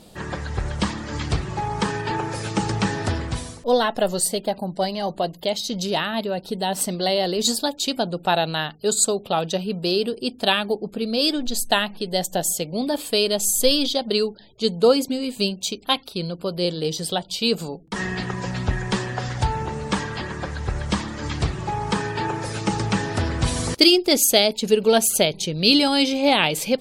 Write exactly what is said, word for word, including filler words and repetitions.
Olá para você que acompanha o podcast diário aqui da Assembleia Legislativa do Paraná. Eu sou Cláudia Ribeiro e trago o primeiro destaque desta segunda-feira, seis de abril de dois mil e vinte, aqui no Poder Legislativo. trinta e sete vírgula sete milhões de reais